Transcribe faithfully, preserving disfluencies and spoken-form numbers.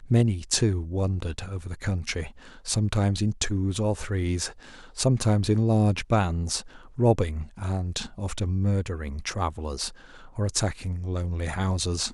Many, too, wandered over the country, sometimes in twos or threes, sometimes in large bands, robbing and often murdering travellers, or attacking lonely houses.